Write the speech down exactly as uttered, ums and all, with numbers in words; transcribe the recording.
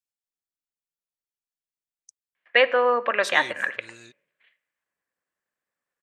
Respeto por lo que Sí, hacen al final. eh